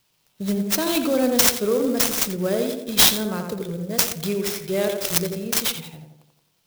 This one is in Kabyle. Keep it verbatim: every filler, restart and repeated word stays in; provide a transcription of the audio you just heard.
D netta i yuran asefru n Mass Aselway i yecna Meɛtub Lwennas n yiwet n tgart tella tiyita icebḥen.